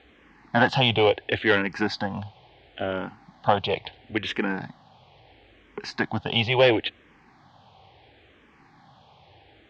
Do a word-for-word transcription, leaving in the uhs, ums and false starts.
And that's how you do it if you're an existing uh, project. We're just going to stick with the easy way, which